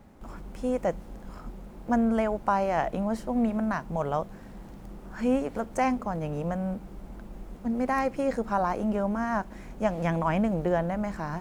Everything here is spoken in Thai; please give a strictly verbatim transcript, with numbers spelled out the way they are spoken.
พี่แต่มันเร็วไปอ่ะอิงว่าช่วงนี้มันหนักหมดแล้วเฮ้ยแล้วแจ้งก่อนอย่างนี้มันมันไม่ได้พี่คือภาระอิงเยอะมากอย่างอย่างน้อยหนึ่งเดือนได้ไหมคะ